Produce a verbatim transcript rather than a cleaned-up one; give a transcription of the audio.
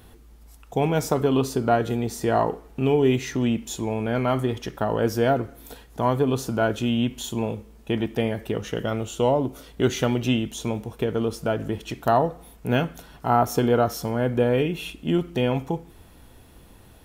Como essa velocidade inicial no eixo Y, né, na vertical, é zero, então a velocidade Y que ele tem aqui ao chegar no solo, eu chamo de Y porque é a velocidade vertical, né? A aceleração é dez e o tempo